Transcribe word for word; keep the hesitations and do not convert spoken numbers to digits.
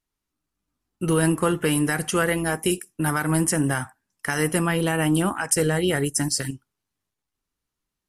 Duen kolpe indartsuarengatik nabarmentzen da, kadete mailaraino atzelari aritzen zen.